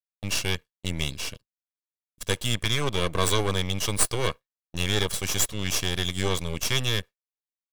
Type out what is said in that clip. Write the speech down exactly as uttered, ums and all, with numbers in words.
меньше и меньше. В такие периоды образованное меньшинство, не веря в существующее религиозное учение,